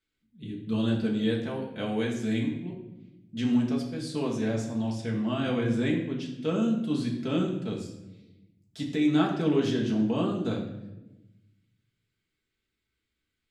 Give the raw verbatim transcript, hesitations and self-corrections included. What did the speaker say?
E Dona Antonieta é o é o exemplo de muitas pessoas, e essa nossa irmã é o exemplo de tantos e tantas que tem na teologia de Umbanda